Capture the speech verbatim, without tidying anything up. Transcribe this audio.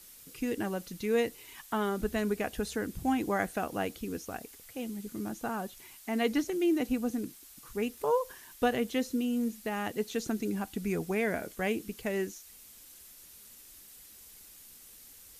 cute and I loved to do it. Uh, but then we got to a certain point where I felt like he was like, okay, I'm ready for a massage. And it doesn't mean that he wasn't grateful, but it just means that it's just something you have to be aware of, right? Because